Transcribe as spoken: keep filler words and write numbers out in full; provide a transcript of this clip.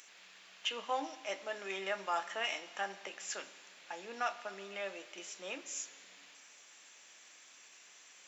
Zhu Hong, Edmund William Barker, and Tan Teck Soon. Are you not familiar with these names?